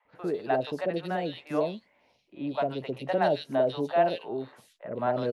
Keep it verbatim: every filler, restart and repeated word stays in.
Uy, el El azúcar azúcar es es una una adicción adicción y y cuando te quitan las el azúcar, uf, hermano,